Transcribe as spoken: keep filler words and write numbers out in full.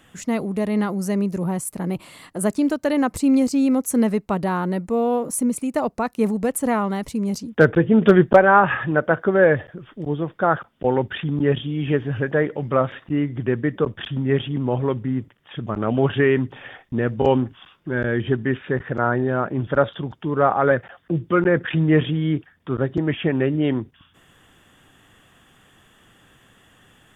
už ne údery na území druhé strany. Zatím to tedy na příměří moc nevypadá, nebo si myslíte opak, je vůbec reálné příměří? Tak zatím to vypadá na takové v úvozovkách polopříměří, že se hledají oblasti, kde by to příměří mohlo být třeba na moři, nebo že by se chránila infrastruktura, ale úplné příměří to zatím ještě není.